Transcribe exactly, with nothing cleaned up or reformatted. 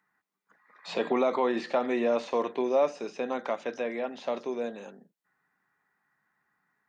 Sekulako iskanbila sortu da zezena kafetegian sartu denean.